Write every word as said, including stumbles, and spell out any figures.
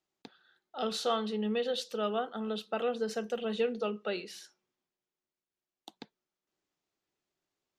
Els sons i només es troben en les parles de certes regions del país.